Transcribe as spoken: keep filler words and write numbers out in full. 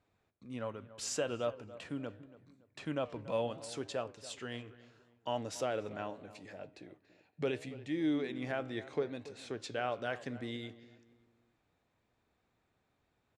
you know, to set it up and tune up, tune up a bow and switch out the string on the side of the mountain if you had to. But if you do and you have the equipment to switch it out, that can be